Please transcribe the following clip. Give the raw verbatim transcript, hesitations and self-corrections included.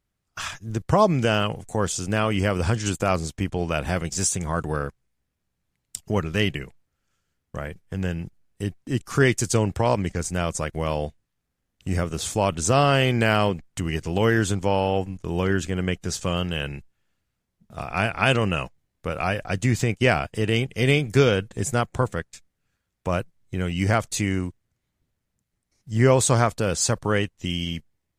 the problem now, of course, is now you have the hundreds of thousands of people that have existing hardware. What do they do? Right. And then it, it creates its own problem because now it's like, well, you have this flawed design. Now, do we get the lawyers involved? The lawyer's going to make this fun. And uh, I, I don't know. But I, I do think, yeah, it ain't it ain't good. It's not perfect. But, you know, you have to, you also have to separate the